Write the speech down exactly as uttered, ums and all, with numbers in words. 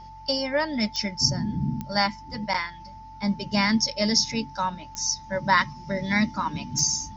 Aaron Richardson left the band and began to illustrate comics for Back Burner Comics.